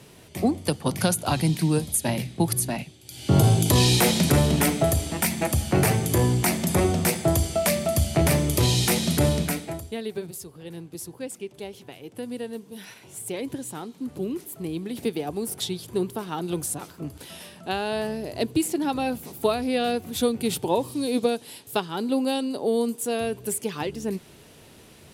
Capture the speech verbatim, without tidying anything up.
und der Podcast-Agentur zwei hoch zwei. Ja, liebe Besucherinnen und Besucher, es geht gleich weiter mit einem sehr interessanten Punkt, nämlich Bewerbungsgeschichten und Verhandlungssachen. Äh, ein bisschen haben wir vorher schon gesprochen über Verhandlungen und äh, das Gehalt ist ein